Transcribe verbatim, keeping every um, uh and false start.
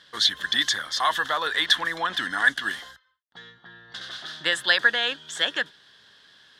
See for details. Offer valid eight twenty-one through nine three. This Labor Day, say good.